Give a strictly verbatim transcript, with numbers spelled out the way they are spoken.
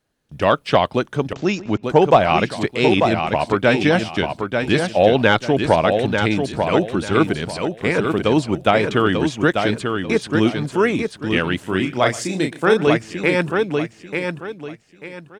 Dark chocolate complete with probiotics to aid in proper digestion. This all-natural product contains no preservatives, and for those with dietary restrictions, it's gluten-free, dairy-free, glycemic-friendly, and friendly, and friendly, and friendly.